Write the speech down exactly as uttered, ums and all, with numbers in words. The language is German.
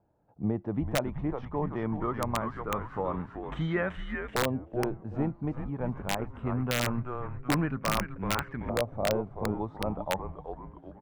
mit Vitali Klitschko, dem Bürgermeister von Kiew, und äh, sind mit ihren drei Kindern unmittelbar nach dem Überfall von Russland auch